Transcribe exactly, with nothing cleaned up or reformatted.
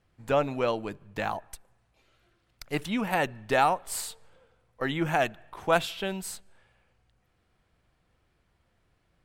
done well with doubt. If you had doubts or you had questions,